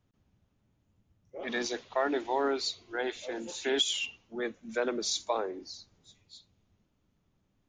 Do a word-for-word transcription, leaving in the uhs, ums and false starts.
It is a carnivorous ray-finned fish with venomous spines.